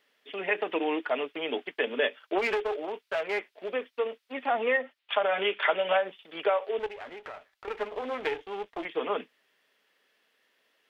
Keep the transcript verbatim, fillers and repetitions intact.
해서 들어올 가능성이 높기 때문에 오히려 더 오장의 고백성 이상의 탈환이 가능한 시기가 오늘이 아닐까. 그렇다면 오늘 매수 포지션은